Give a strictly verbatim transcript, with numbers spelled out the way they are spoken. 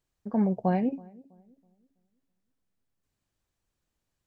¿Como cuál?